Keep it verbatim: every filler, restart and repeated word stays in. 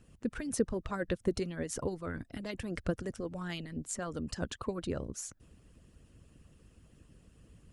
The principal part of the dinner is over, and I drink but little wine and seldom touch cordials.